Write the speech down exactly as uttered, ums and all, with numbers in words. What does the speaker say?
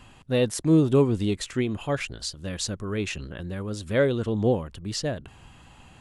They had smoothed over the extreme harshness of their separation, and there was very little more to be said.